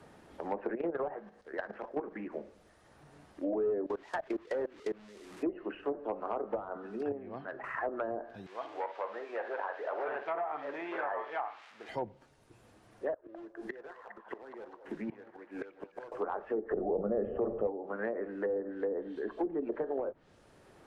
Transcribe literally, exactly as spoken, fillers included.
المصريين الواحد يعني فخور بيهم، والحق يتقال ان الجيش والشرطه النهارده عاملين أيوة. ملحمه أيوة. وطنيه غير عاديه، اولا ترى امنيه رائعه بالحب، لا وبيرحب بالصغير والكبير والضباط والعساكر وامناء الشرطه وامناء كل اللي كانوا